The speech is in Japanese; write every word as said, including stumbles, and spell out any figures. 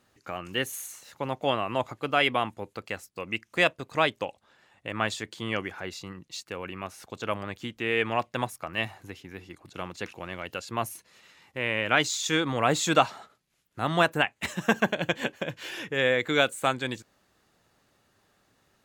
間です。このコーナーの拡大版ポッドキャストビッグアップクライト、えー、毎週金曜日配信しております。こちらもね聞いてもらってますかね。ぜひぜひこちらもチェックお願いいたします。えー、来週もう来週だ何もやってない、えー、くがつさんじゅうにち